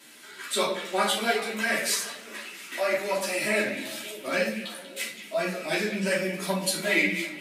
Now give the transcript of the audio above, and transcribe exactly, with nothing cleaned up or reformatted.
So watch what I do next. I go to him, right? I, I didn't let him come to me.